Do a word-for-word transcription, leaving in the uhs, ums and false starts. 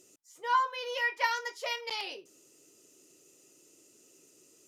Snow meteor down the chimney!